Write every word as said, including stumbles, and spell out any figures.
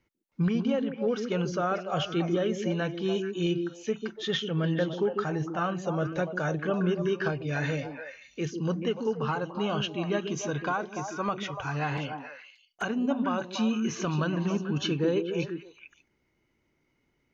Media reports के अनुसार ऑस्ट्रेलियाई सेना के एक सिख शिष्टमंडल को खालिस्तान समर्थक कार्यक्रम में देखा गया है। इस मुद्दे को भारत ने ऑस्ट्रेलिया की सरकार के समक्ष उठाया है। अरिंदम बागची इस संबंध में पूछे गए एक